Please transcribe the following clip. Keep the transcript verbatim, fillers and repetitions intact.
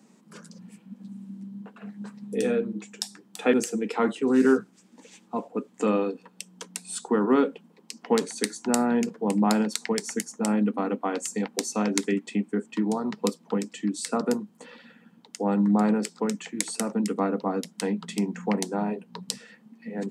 and type this in the calculator. I'll put the square root, zero point six nine, one minus zero point six nine divided by a sample size of eighteen fifty-one plus zero point two seven, one minus zero point two seven divided by nineteen twenty-nine, and